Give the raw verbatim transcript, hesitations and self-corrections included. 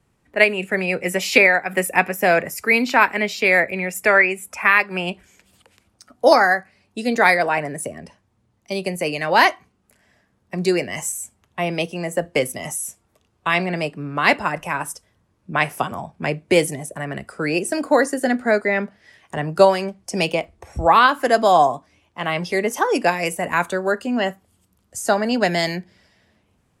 that I need from you is a share of this episode, a screenshot and a share in your stories, tag me, or you can draw your line in the sand and you can say, you know what? I'm doing this. I am making this a business. I'm going to make my podcast my funnel, my business, and I'm going to create some courses and a program, and I'm going to make it profitable. And I'm here to tell you guys that after working with so many women